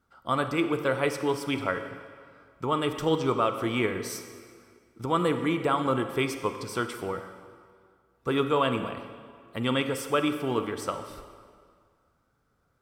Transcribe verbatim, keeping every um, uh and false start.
On a date with their high school sweetheart, the one they've told you about for years, the one they re-downloaded Facebook to search for. But you'll go anyway, and you'll make a sweaty fool of yourself.